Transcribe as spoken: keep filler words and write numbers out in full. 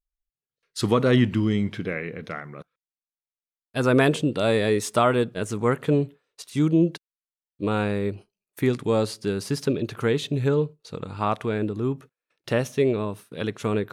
So what are you doing today at Daimler? As I mentioned, I, I started as a working student. My field was the system integration hill, so the hardware in the loop, testing of electronic